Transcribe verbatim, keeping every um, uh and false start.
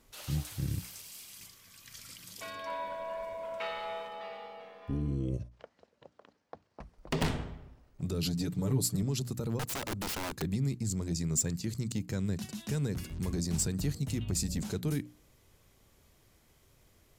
Mhm. О. Даже Дед Мороз не может оторваться от душевой кабины из магазина сантехники Connect. Connect – магазин сантехники, посетив который...